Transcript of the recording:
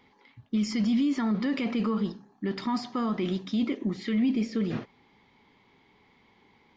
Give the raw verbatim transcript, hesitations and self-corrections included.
Il se divise en deux catégories, le transport des liquides ou celui des solides.